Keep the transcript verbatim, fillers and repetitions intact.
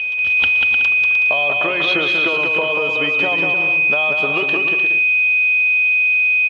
Our gracious God and Father, as we come now to look at